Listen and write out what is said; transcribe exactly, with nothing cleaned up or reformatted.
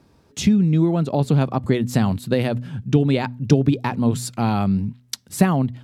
Two newer ones also have upgraded sound. So they have Dolby Dolby Atmos um, sound